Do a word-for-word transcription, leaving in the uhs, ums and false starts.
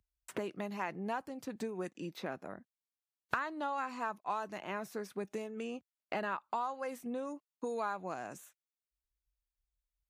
statement had nothing to do with each other. I know I have all the answers within me, and I always knew who I was.